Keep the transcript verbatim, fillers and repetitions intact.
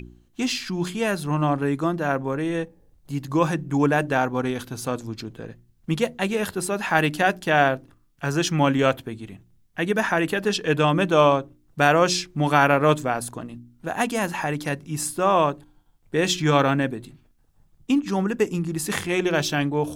یه شوخی از رونالد ریگان درباره دیدگاه دولت درباره اقتصاد وجود داره. میگه اگه اقتصاد حرکت کرد ازش مالیات بگیرین، اگه به حرکتش ادامه داد براش مقررات وضع کنین و اگه از حرکت ایستاد بهش یارانه بدین. این جمله به انگلیسی خیلی قشنگ و